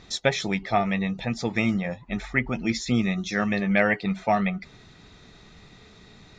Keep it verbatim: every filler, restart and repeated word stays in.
especially common in Pennsylvania and frequently seen in German-American farming.